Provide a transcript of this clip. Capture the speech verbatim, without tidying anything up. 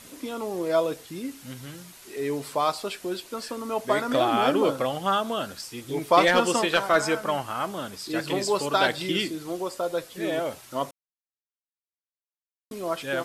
Tendo ela aqui, uhum. eu faço as coisas pensando no meu pai e na minha claro, mãe. Claro, é pra honrar, mano. Se em terra você já fazia pra honrar, mano. Se já que eles foram daqui... Disso, eles vão gostar daqui. É, é uma... Eu acho é, que é